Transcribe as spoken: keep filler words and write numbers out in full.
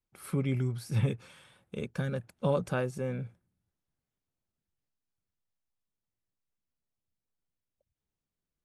Fruity Loops. It kind of all ties in.